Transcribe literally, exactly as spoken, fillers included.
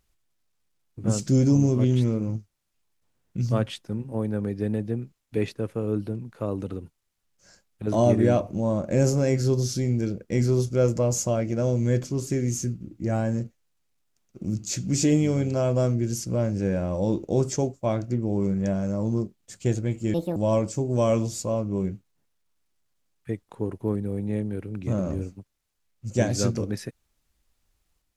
Ben Hiç duydun onu mu açtım. bilmiyorum. Açtım, oynamayı denedim. Beş defa öldüm, kaldırdım. Biraz Abi gerildim. yapma. En azından Exodus'u indir. Exodus biraz daha sakin ama Metro serisi yani çıkmış en iyi oyunlardan birisi bence ya. O, o çok farklı bir oyun yani. Onu tüketmek gerekiyor. Var, çok varoluşsal bir oyun. Pek korku oyunu oynayamıyorum, Ha. geriliyorum. O Gerçi yüzden de, mesela